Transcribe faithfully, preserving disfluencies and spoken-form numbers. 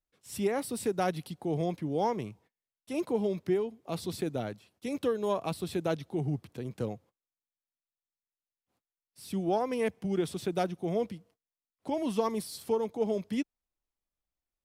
Se é a sociedade que corrompe o homem, quem corrompeu a sociedade? Quem tornou a sociedade corrupta, então? Se o homem é puro e a sociedade corrompe, como os homens foram corrompidos